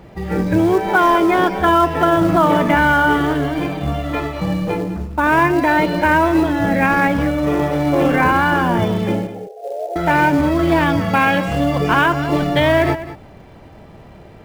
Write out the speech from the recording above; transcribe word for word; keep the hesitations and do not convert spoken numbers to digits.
Rupanya kau penggoda, pandai kau merayu-rayu. Tamu yang palsu aku ter